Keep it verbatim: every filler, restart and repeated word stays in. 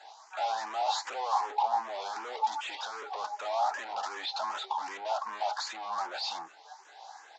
Además, trabajó como modelo y chica de portada en la revista masculina Maxim Magazine.